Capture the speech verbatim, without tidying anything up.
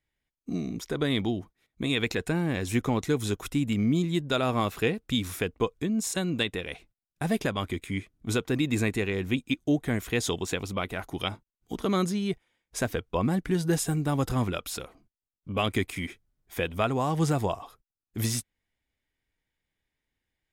Hum, c'était bien beau, mais avec le temps, ce vieux compte-là vous a coûté des milliers de dollars en frais, puis vous ne faites pas une scène d'intérêt. Avec la Banque Q, vous obtenez des intérêts élevés et aucun frais sur vos services bancaires courants. Autrement dit, ça fait pas mal plus de scènes dans votre enveloppe, ça. Banque Q, faites valoir vos avoirs. Visitez